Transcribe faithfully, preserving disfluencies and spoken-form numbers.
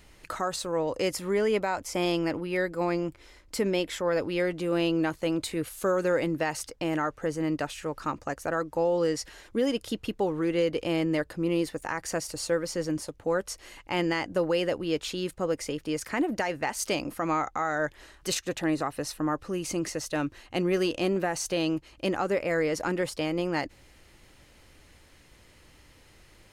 carceral. It's really about saying that we are going to make sure that we are doing nothing to further invest in our prison industrial complex, that our goal is really to keep people rooted in their communities with access to services and supports, and that the way that we achieve public safety is kind of divesting from our, our district attorney's office, from our policing system, and really investing in other areas, understanding that